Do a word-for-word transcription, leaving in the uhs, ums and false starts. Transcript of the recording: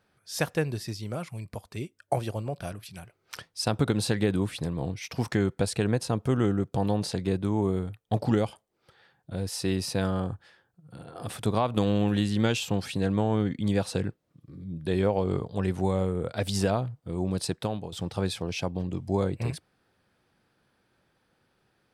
certaines de ces images ont une portée environnementale au final. C'est un peu comme Salgado finalement. Je trouve que Pascal Metz, c'est un peu le, le pendant de Salgado euh, en couleur. Euh, c'est, c'est un, un photographe dont les images sont finalement universelles. D'ailleurs, euh, on les voit euh, à Visa euh, au mois de septembre. Son travail sur le charbon de bois était mmh.